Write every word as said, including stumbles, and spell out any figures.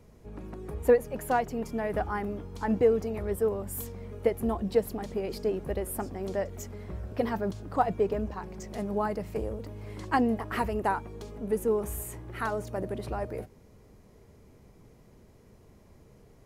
So it's exciting to know that I'm, I'm building a resource that's not just my PhD, but is something that can have a, quite a big impact in the wider field, and having that resource housed by the British Library.